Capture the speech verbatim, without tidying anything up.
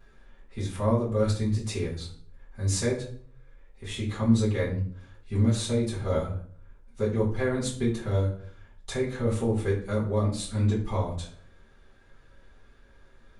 His father burst into tears and said, "If she comes again, you must say to her that your parents bid her take her forfeit at once and depart."